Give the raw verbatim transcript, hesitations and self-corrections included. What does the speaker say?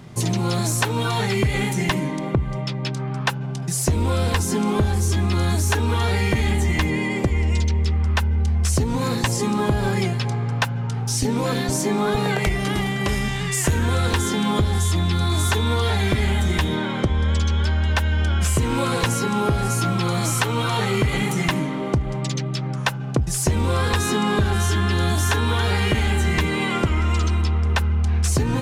C'est moi, c'est moi, Yeti. C'est moi, c'est moi, c'est moi, c'est moi, Yeti. C'est moi, c'est moi, c'est moi, c'est moi, c'est moi, c'est moi, c'est moi, c'est moi, Yeti. C'est moi, c'est moi, c'est moi, c'est moi, Yeti. C'est moi, c'est moi, c'est moi, c'est moi, Yeti. C'est moi,